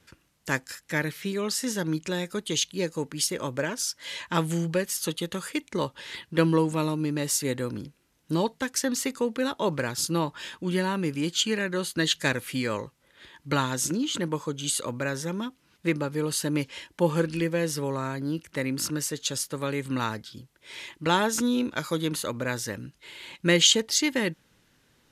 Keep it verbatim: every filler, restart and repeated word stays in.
Tak Garfiol si zamítla jako těžký a koupíš si obraz? A vůbec, co tě to chytlo? Domlouvalo mi mé svědomí. No, tak jsem si koupila obraz, no, udělá mi větší radost než Garfiol. Blázníš nebo chodíš s obrazama? Vybavilo se mi pohrdlivé zvolání, kterým jsme se častovali v mládí. Blázním a chodím s obrazem. Mé šetřivé